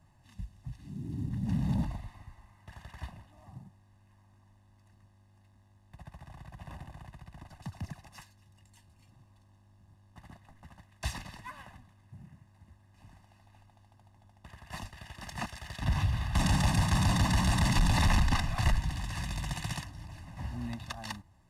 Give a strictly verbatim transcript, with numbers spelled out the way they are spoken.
Nicht ein.